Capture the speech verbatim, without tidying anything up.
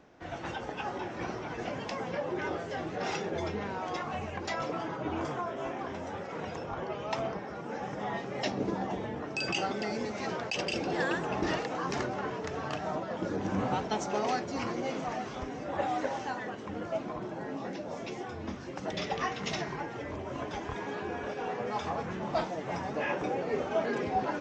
Atas bawah Cin.